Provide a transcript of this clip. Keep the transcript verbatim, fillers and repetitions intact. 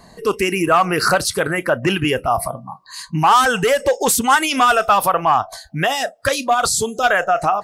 तो तेरी राह में खर्च करने का दिल भी अता फरमा, माल दे तो उस्मानी माल अता फरमा। मैं कई बार सुनता रहता था